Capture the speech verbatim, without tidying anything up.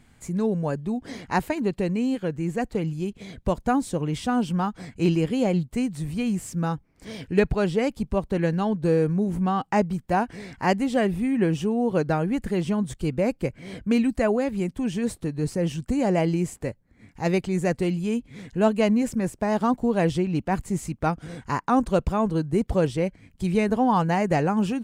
au mois d'août afin de tenir des ateliers portant sur les changements et les réalités du vieillissement. Le projet, qui porte le nom de Mouvement Habitat, a déjà vu le jour dans huit régions du Québec, mais l'Outaouais vient tout juste de s'ajouter à la liste. Avec les ateliers, l'organisme espère encourager les participants à entreprendre des projets qui viendront en aide à l'enjeu